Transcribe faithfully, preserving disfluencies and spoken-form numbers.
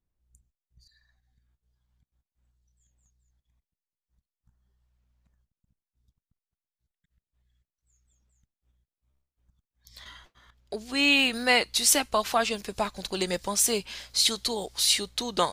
Oui, mais tu sais, parfois je ne peux pas contrôler mes pensées, surtout, surtout dans,